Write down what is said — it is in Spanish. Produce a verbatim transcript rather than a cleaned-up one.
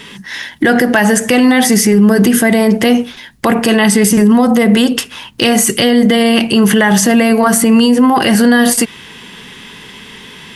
Lo que pasa es que el narcisismo es diferente porque el narcisismo de Vic es el de inflarse el ego a sí mismo, es un narcisismo